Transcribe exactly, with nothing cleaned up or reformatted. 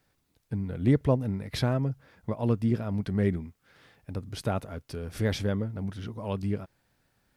een leerplan en een examen waar alle dieren aan moeten meedoen. En dat bestaat uit uh, verzwemmen. Daar moeten dus ook alle dieren